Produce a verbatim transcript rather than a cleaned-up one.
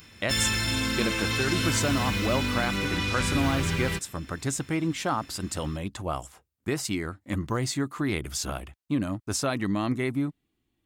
Etsy. Get up to thirty percent off well-crafted and personalized gifts from participating shops until May twelfth. This year, embrace your creative side. You know, the side your mom gave you.